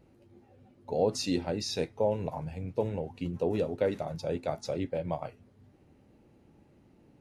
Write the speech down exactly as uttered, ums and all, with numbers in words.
嗰次喺石崗南慶東路見到有雞蛋仔格仔餅賣